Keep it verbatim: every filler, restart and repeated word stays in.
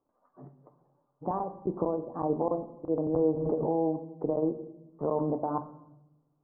That's because I want to remove the old grout from the bath.